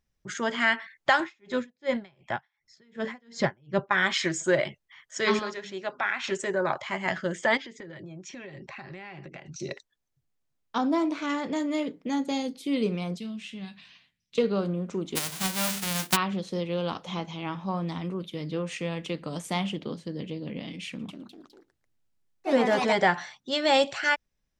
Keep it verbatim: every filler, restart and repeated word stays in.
说她当时就是最美的，所以说她就选了一个八十岁，所以说啊，就是一个八十岁的老太太和三十岁的年轻人谈恋爱的感觉。哦，那她那那那在剧里面就是这个女主角她就是八十岁的这个老太太，然后男主角就是这个三十多岁的这个人是吗？对的，对的，因为他